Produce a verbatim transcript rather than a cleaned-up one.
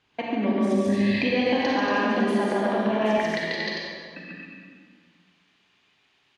nutzen, die der Vertrag von Lissabon bereitstellt.